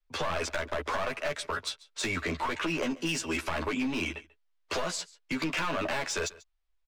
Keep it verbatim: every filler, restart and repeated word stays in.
Supplies backed by product experts, so you can quickly and easily find what you need. Plus, you can count on access